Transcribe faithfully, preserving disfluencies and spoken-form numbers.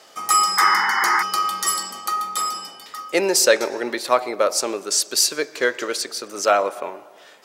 In this segment, we're going to be talking about some of the specific characteristics of the xylophone